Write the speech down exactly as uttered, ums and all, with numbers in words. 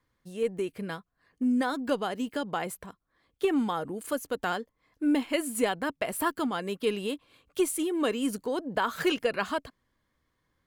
یہ دیکھنا ناگواری کا باعث تھا کہ معروف اسپتال محض زیادہ پیسہ کمانے کے لیے کسی مریض کو داخل کر رہا تھا۔